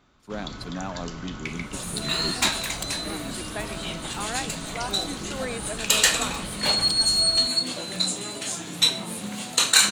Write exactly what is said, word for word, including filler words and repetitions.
round. So now I will be rooting for Sporting K C. That's exciting. All right, last two stories of the day.